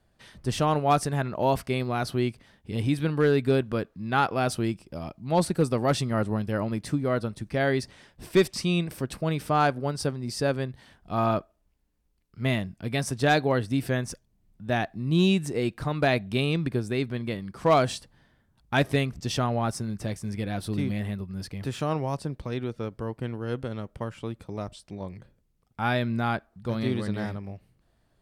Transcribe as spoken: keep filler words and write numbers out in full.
Deshaun Watson had an off game last week. Yeah, he's been really good, but not last week, uh, mostly because the rushing yards weren't there. Only two yards on two carries. fifteen for twenty-five, one seventy-seven. Uh, man, against the Jaguars defense that needs a comeback game because they've been getting crushed, I think Deshaun Watson and the Texans get absolutely Dude, manhandled in this game. Deshaun Watson played with a broken rib and a partially collapsed lung. I am not going anywhere near. Dude is an animal.